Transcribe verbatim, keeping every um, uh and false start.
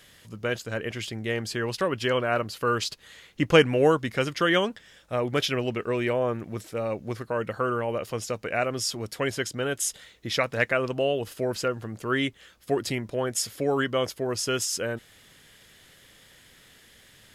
the bench that had interesting games here. We'll start with Jalen Adams first. He played more because of Trae Young. Uh, we mentioned him a little bit early on with uh, with regard to Huerter and all that fun stuff, but Adams with twenty-six minutes, he shot the heck out of the ball with four of seven from three, fourteen points, four rebounds, four assists, and